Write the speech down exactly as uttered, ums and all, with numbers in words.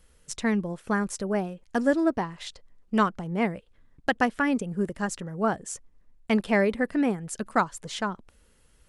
Turnbull flounced away, a little abashed, not by Mary, but by finding who the customer was, and carried her commands across the shop.